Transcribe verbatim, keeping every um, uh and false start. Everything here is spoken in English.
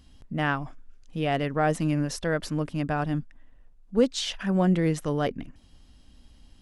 Now," he added, rising in the stirrups and looking about him, "which, I wonder, is the lightning?"